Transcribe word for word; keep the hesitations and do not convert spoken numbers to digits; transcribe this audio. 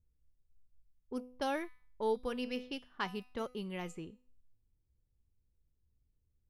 উত্তৰ ঔপনিৱেশিক সাহিত্য ইংৰাজী